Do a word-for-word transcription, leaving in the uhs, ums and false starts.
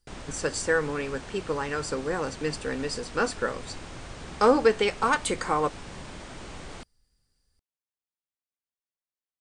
such ceremony with people I know so well as Mister and Missus Musgroves. Oh, but they ought to call up